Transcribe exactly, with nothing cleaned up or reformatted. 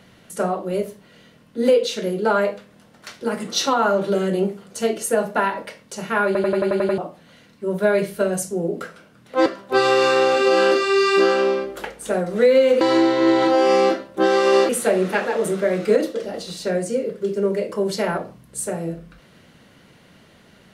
Start with, literally like, like a child learning, take yourself back to how you your very first walk. So really slowly. In fact, that wasn't very good, but that just shows you we can all get caught out. So.